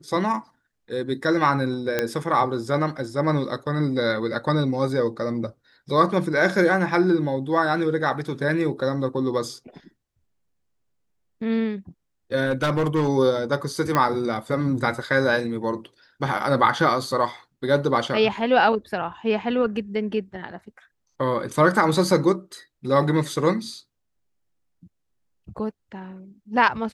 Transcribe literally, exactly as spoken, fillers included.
صنع. آه، بيتكلم عن السفر عبر الزمن الزمن والأكوان ال- والأكوان الموازية والكلام ده، لغاية ما في الآخر يعني حل الموضوع يعني ورجع بيته تاني والكلام ده كله بس. امم. آه، ده برضو آه، ده قصتي مع الأفلام بتاعت الخيال العلمي برضو. بح- أنا بعشقها الصراحة، بجد هي بعشقها. حلوة قوي بصراحة، هي حلوة جدا جدا على فكرة. اه، اتفرجت على مسلسل جوت اللي هو جيم اوف ثرونز. كنت. لا، ما